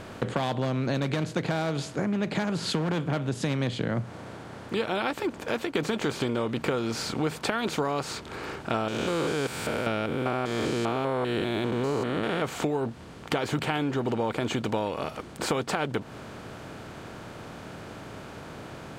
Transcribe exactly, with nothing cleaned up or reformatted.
a problem. And against the Cavs, I mean, the Cavs sort of have the same issue. Yeah, I think I think it's interesting though, because with Terrence Ross, uh, uh, have four guys who can dribble the ball, can shoot the ball, uh, so a tad bit